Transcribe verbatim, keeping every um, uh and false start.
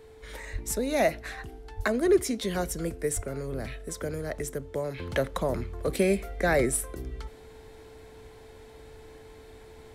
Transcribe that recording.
So yeah, I'm going to teach you how to make this granola. This granola is the bomb dot com. Okay, guys.